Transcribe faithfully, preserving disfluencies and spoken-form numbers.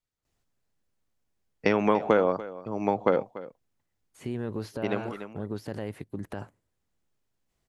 Es un buen juego, es un buen juego. Sí, me Tiene gusta, muy, me gusta la dificultad.